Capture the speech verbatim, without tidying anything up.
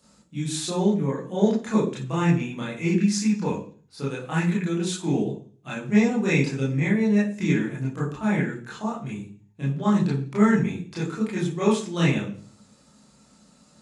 You sold your old coat to buy me my A B C book so that I could go to school. I ran away to the Marionette Theater and the proprietor caught me and wanted to burn me to cook his roast lamb.